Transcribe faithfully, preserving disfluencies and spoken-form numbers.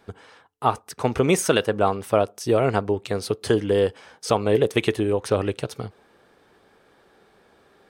att kompromissa lite ibland för att göra den här boken så tydlig som möjligt, vilket du också har lyckats med.